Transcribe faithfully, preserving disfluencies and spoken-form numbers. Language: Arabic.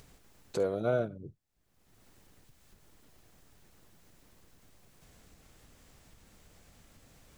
تمام.